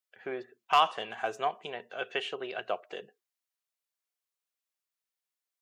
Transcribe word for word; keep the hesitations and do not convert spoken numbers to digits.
whose pattern has not been officially adopted.